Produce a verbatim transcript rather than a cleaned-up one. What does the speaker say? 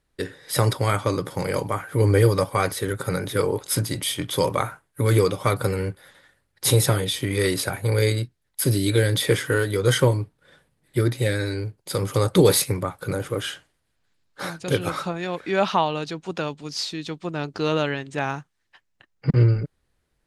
相同爱好的朋友吧。如果没有的话，其实可能就自己去做吧。如果有的话，可能倾向于去约一下，因为自己一个人确实有的时候有点怎么说呢，惰性吧，可能说是，嗯，就对吧？是朋友约好了就不得不去，就不能割了人家。嗯。